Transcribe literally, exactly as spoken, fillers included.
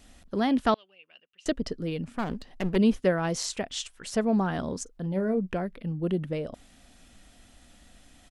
The land fell away rather precipitately in front, and beneath their eyes stretched for several miles a narrow, dark, and wooded vale.